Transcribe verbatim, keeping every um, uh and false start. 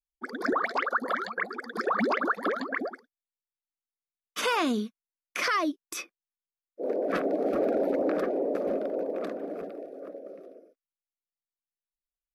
K. Kite.